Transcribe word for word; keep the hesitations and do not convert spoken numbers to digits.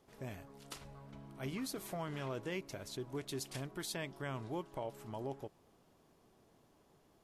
Then, I use a formula they tested, which is ten percent ground wood pulp from a local